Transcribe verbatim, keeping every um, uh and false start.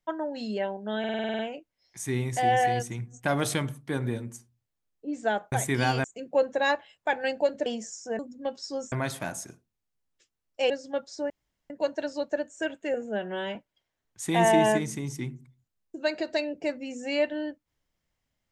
ou não iam, não é? Sim, sim, sim, sim. Estavas sempre dependente. Exato, A pá, cidade e encontrar, pá, não encontrei isso. De uma pessoa, é mais fácil. é mas uma pessoa encontras outra de certeza, não é? Sim, sim, sim, sim, sim. Se bem que eu tenho que dizer